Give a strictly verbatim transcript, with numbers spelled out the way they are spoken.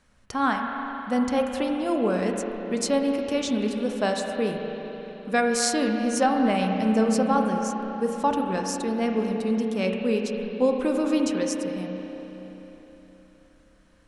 Time then take three new words, returning occasionally to the first three. Very soon his own name and those of others, with photographs to enable him to indicate which, will prove of interest to him.